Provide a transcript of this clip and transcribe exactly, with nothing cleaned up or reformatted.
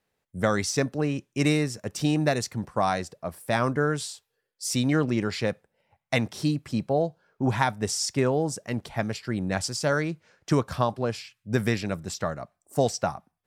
Very simply, it is a team that is comprised of founders, senior leadership, and key people who have the skills and chemistry necessary to accomplish the vision of the startup. Full stop.